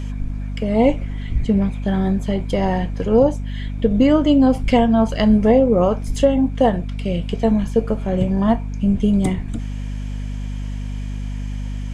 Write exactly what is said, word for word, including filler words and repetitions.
Oke, cuma keterangan saja. Terus, the building of canals and railroads strengthened. Oke, kita masuk ke kalimat intinya.